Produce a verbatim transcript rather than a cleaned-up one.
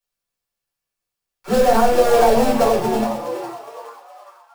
Quiere dejarle de la linda.